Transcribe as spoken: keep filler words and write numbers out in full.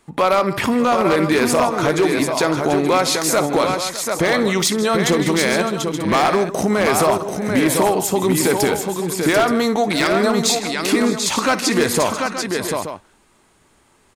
바람 평강랜드에서 가족 입장권과 식사권, 백육십 년 전통의 마루코메에서 미소 소금 세트, 대한민국 양념치킨 처갓집에서